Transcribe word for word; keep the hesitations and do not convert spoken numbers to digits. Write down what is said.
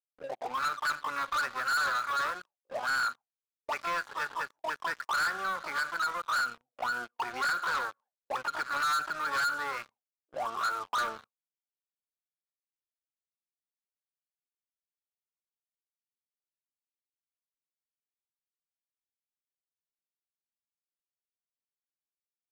como unas blancos no aparecieran debajo de él, nada. Sé que es, es, es, es extraño fijarse en algo tan, tan trivial, pero siento que fue un avance muy grande con el juego.